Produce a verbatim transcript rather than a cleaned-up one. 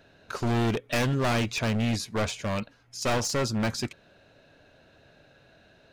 include En Lai Chinese Restaurant, Salsa's Mexican